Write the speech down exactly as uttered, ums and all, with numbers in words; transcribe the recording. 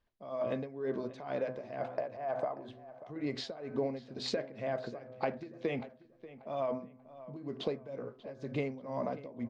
Uh, and then we were able to tie it at the half. At half, I was pretty excited going into the second half because I, I did think um, we would play better as the game went on. I thought we